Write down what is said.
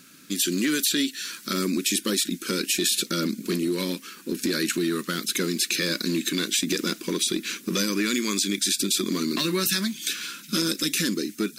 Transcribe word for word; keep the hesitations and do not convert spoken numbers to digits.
It's annuity, um, which is basically purchased um, when you are of the age where you're about to go into care, and you can actually get that policy. But they are the only ones in existence at the moment. Are they worth having? Uh, they can be, but